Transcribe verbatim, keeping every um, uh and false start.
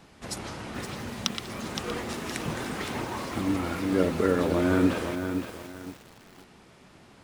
We got a barrel land.